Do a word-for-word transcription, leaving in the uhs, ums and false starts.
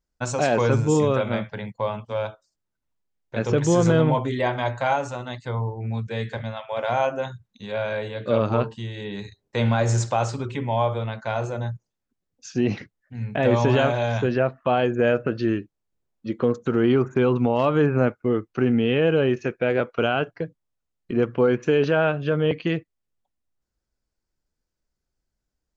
Essas É, essa é coisas assim boa, também, né? por enquanto. É. Eu tô Essa é boa precisando mesmo. mobiliar minha casa, né? Que eu mudei com a minha namorada. E aí acabou Aham, que tem mais espaço do que móvel na casa, né? sim. É, e você Então já, é. você já faz essa de, de construir os seus móveis, né, por primeiro, aí você pega a prática, e depois você já, já meio que